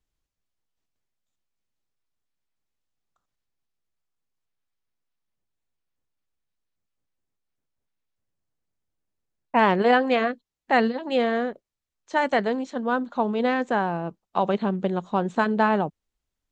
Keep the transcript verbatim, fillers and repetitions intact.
แต่เรื่องเนี้ยแต่เรื่องเนี้ยใช่แต่เรื่องนี้ฉันว่าเขาไม่น่าจะเอาไปทำเป็นละครสั้นได้หรอก